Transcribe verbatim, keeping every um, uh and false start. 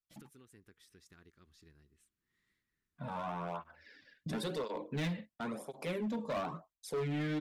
一つの選択肢としてありかもしれないです。ああ、じゃあちょっとね、あの保険とかそういう